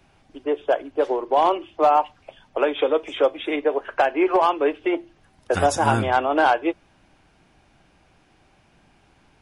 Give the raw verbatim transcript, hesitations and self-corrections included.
عید سعید قربان و حالا ان شاءالله پیشا پیش عید قدیر رو هم بایستی خدمت همیهنان عزیز